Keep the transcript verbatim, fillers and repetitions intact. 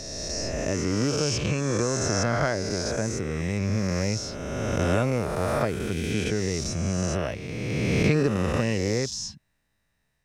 As useless king builds his empire at the expense of the remaining human race, the young ape will fight for the future of apes. Kingdom of the Planet of the Apes.